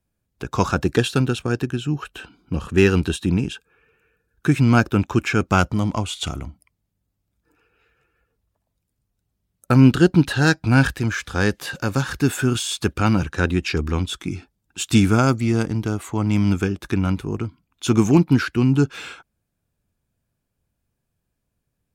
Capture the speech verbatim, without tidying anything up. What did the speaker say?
Der Koch hatte gestern das Weite gesucht, noch während des Diners. Küchenmagd und Kutscher baten um Auszahlung. Am dritten Tag nach dem Streit erwachte Fürst Stepan Arkadjitsch Jablonski, Stiwa, wie er in der vornehmen Welt genannt wurde, zur gewohnten Stunde